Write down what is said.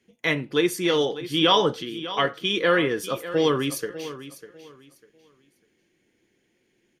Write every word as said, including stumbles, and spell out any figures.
and glacial geology are key areas of polar research.